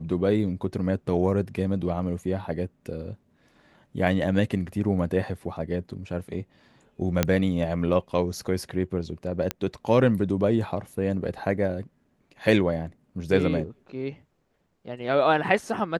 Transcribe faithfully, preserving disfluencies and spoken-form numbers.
دبي من كتر ما هي اتطورت جامد وعملوا فيها حاجات، آه، يعني اماكن كتير ومتاحف وحاجات ومش عارف ايه، ومباني عملاقة وسكاي سكريبرز وبتاع، بقت تتقارن بدبي حرفيا، بقت حاجة حلوة يعني، مش زي اوكي زمان. اوكي. يعني أ- انا حاسس صح عامه